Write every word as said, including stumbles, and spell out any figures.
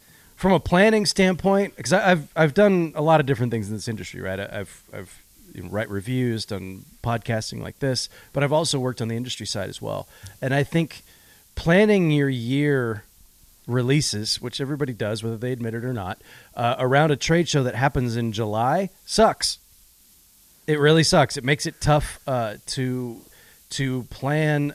From a planning standpoint, because I've I've done a lot of different things in this industry, right? I've I've you know, write reviews, done podcasting like this, but I've also worked on the industry side as well. And I think planning your year releases, which everybody does, whether they admit it or not, uh, around a trade show that happens in July sucks. It really sucks. It makes it tough uh, to to plan